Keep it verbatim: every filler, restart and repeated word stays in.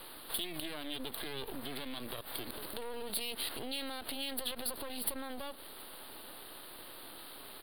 księgi, a nie dopiero duże mandaty. Bo ludzi nie ma pieniędzy, żeby zapłacić te mandaty.